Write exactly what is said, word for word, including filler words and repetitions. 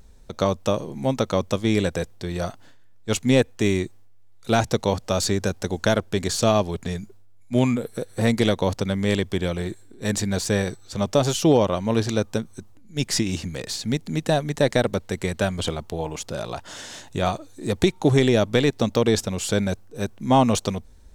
kautta, monta kautta viiletetty ja jos miettii lähtökohtaa siitä, että kun Kärppiinkin saavuit, niin mun henkilökohtainen mielipide oli ensinnä se, sanotaan se suoraan, mä olin sille, että miksi ihmeessä, Mit, mitä, mitä Kärpät tekee tämmöisellä puolustajalla ja, ja pikkuhiljaa pelit on todistanut sen, että, että mä oon nostanut